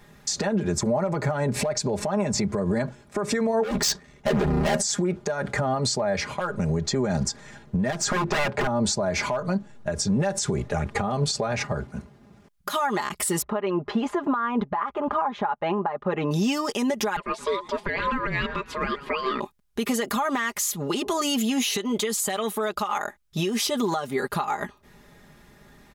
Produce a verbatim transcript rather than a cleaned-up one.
extended its one-of-a-kind flexible financing program for a few more weeks. Head to netsuite.com slash Hartman with two N's. netsuite.com slash Hartman. That's netsuite.com slash Hartman. CarMax is putting peace of mind back in car shopping by putting you in the driver's seat to find a brand that's right for you. Because at CarMax, we believe you shouldn't just settle for a car. You should love your car.